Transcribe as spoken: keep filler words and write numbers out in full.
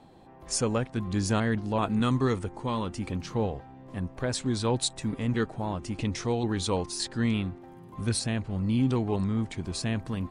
Select the desired lot number of the quality control, and press Results to enter Quality Control Results screen. The sample needle will move to the sampling